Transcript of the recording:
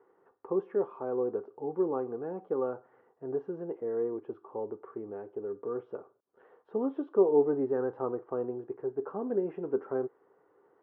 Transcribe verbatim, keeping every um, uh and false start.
posterior hyaloid that's overlying the macula, and this is an area which is called the premacular bursa. So let's just go over these anatomic findings, because the combination of the tri